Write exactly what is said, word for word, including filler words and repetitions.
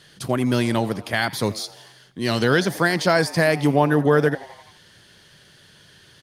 twenty million over the cap. So it's, you know, there is a franchise tag. You wonder where they're